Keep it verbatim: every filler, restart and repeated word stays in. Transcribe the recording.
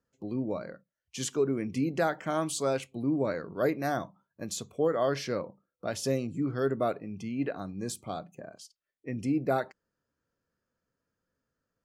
Blue Wire. Just go to Indeed.com slash Blue Wire right now and support our show by saying you heard about Indeed on this podcast. Indeed dot com